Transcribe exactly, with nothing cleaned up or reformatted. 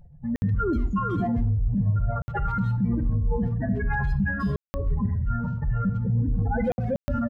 I got